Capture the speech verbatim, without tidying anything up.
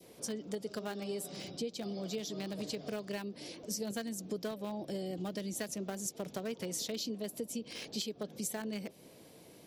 co dedykowane jest dzieciom, młodzieży, mianowicie program związany z budową, modernizacją bazy sportowej. To jest sześć inwestycji dzisiaj podpisanych.